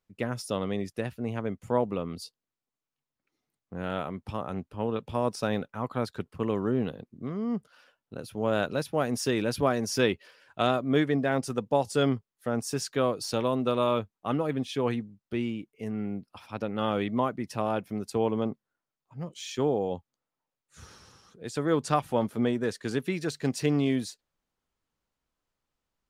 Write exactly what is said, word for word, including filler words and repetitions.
Gaston, I mean, he's definitely having problems. Uh, and and Pard saying Alcaraz could pull a Rune. Mm, let's wait. Let's wait and see. Let's wait and see. Uh, moving down to the bottom, Francisco Cerundolo. I'm not even sure he'd be in. I don't know. He might be tired from the tournament. I'm not sure. It's a real tough one for me, this, because if he just continues